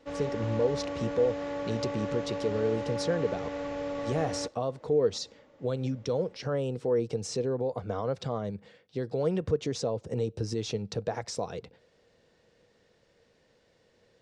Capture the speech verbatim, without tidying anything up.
think most people need to be particularly concerned about. Yes, of course, when you don't train for a considerable amount of time, you're going to put yourself in a position to backslide.